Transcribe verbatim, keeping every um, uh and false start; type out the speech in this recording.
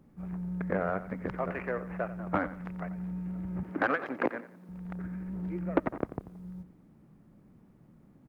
Yeah, I think it's... I'll take care of it this afternoon. Right. Right. And listen, Keegan. He's got...